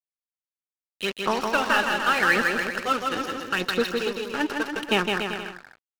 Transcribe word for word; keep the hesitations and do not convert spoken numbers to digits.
It also has an iris that closes by twisting the front of the camera.